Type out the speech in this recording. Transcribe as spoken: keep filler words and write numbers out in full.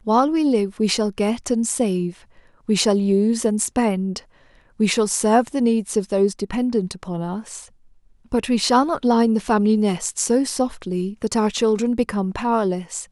While we live we shall get and save, we shall use and spend, we shall serve the needs of those dependent upon us. But we shall not line the family nest so softly that our children become powerless,